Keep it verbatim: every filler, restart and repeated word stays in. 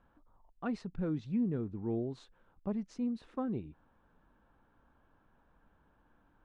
I suppose you know the rules, but it seems funny.